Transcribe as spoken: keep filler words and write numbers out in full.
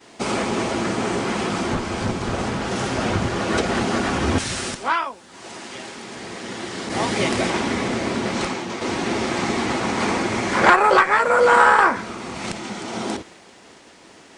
Wow! Okay. ¡Agárrala, agárrala!